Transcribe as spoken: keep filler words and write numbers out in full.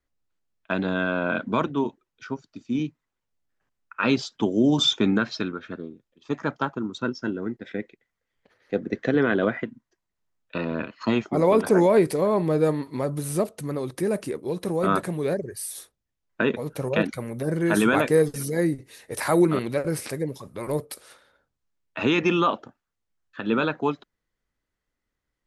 انا برضو شفت فيه عايز تغوص في النفس البشريه. الفكره بتاعت المسلسل لو انت فاكر كانت بتتكلم على واحد آه خايف من على كل والتر حاجه. وايت، اه ما ده ما بالظبط، ما انا قلت لك يا والتر وايت ده اه. كان مدرس. ايوه. والتر وايت كان كان خلي مدرس، وبعد بالك. كده ازاي اتحول من آه. مدرس لتاجر مخدرات. هي دي اللقطه. خلي بالك والتر